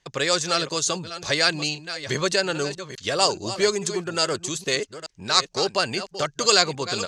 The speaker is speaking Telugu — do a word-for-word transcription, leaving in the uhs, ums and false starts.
ప్రయోజనాల కోసం భయాన్ని, విభజనను ఎలా ఉపయోగించుకుంటున్నారో చూస్తే నా కోపాన్ని తట్టుకోలేకపోతున్నా.